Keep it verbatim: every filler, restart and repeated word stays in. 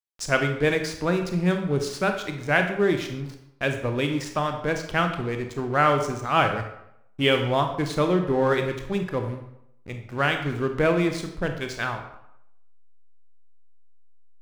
having been explained to him with such exaggerations as the ladies thought best calculated to rouse his ire, he unlocked the cellar door in a twinkling, and dragged his rebellious apprentice out.